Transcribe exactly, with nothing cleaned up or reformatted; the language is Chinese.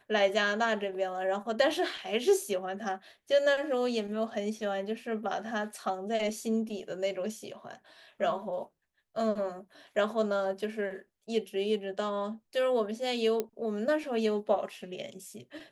来加拿大这边了，然后但是还是喜欢他，就那时候也没有很喜欢，就是把他藏在心底的那种喜欢，然嗯后嗯，然后呢，就是一直一直到就是我们现在也有我们那时候也有保持联系。